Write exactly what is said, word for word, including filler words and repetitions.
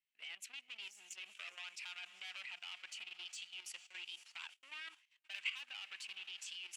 and so we've been using Zoom for a long time. I've never had the opportunity to use a three D platform, but I've had the opportunity to use